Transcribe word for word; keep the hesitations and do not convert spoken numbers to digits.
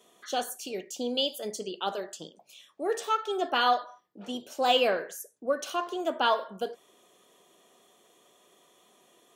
just to your teammates and to the other team. We're talking about the players. We're talking about the